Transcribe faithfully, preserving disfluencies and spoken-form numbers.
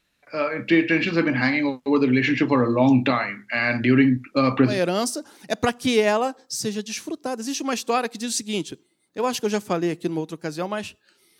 Uh, tensions have been hanging over the relationship for a long time, and during uh, president... A herança é para que ela seja desfrutada. Existe uma história que diz o seguinte, eu acho que eu já falei aqui numa outra ocasião, mas